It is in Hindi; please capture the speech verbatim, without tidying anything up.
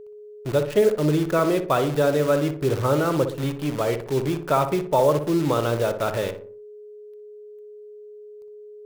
दक्षिण अमेरिका में पाई जाने वाली पिरान्हा मछली की बाइट को भी काफी पावरफुल माना जाता है।